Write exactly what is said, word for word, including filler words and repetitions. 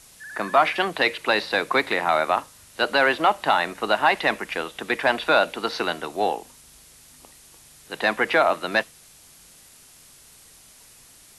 Combustion takes place so quickly, however, that there is not time for the high temperatures to be transferred to the cylinder wall. The temperature of the metal